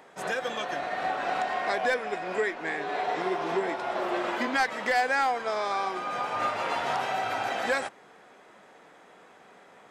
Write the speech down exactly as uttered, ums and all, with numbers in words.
How's Devin looking? Uh, Devin looking great, man. He's looking great. He knocked the guy down. Uh, just